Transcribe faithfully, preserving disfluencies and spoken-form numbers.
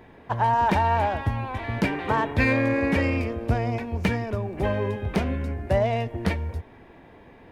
My dirty things in a woven bag.